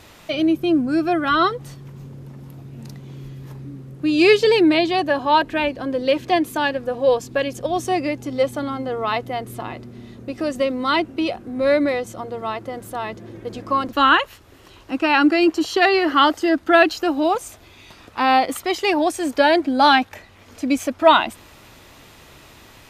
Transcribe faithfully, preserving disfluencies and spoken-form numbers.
Anything move around? We usually measure the heart rate on the left hand side of the horse, but it's also good to listen on the right hand side because there might be murmurs on the right hand side that you can't. Five. Okay, I'm going to show you how to approach the horse. Uh, especially horses don't like to be surprised.